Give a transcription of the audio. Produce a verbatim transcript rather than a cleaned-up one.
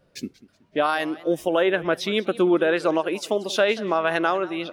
Ja, en onvolledig met Siempertour, daar is dan nog iets van te zeggen, maar we hebben nou dat is